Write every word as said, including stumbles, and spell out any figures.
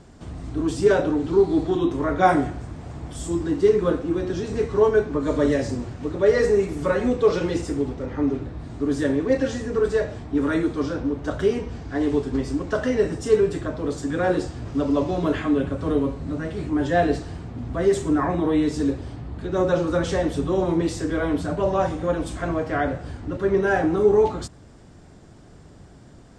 друзья друг другу будут врагами. В судный день, говорит, и в этой жизни, кроме богобоязненных. Богобоязненные в раю тоже вместе будут, альхамдулилля, друзьями. И в этой жизни, друзья, и в раю тоже муттакин, они будут вместе. Муттакин — это те люди, которые собирались на благом, альхамдулилля, которые вот на таких маджалис, поездку на умру ездили, когда мы даже возвращаемся дома, вместе собираемся, об Аллахе говорим, субхану ва та'аля, напоминаем на уроках.